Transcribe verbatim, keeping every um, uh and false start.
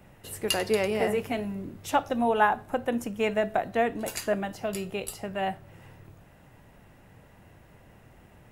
It's a good idea, yeah. Because you can chop them all up, put them together, but don't mix them until you get to the